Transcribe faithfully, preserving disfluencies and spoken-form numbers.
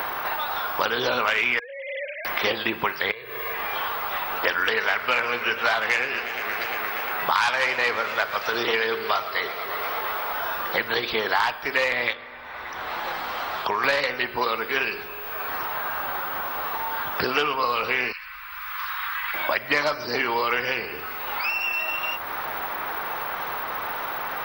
வருகிற வழியில் கேள்விப்பட்டேன். என்னுடைய நண்பர்களும் சொன்னார்கள், மாலையிலே வந்த பத்திரிகைகளையும் பார்த்தேன். இன்றைக்கு நாட்டிலே கொள்ளை அடிப்பவர்கள், திருடுபவர்கள், வஞ்சகம் செய்பவர்கள்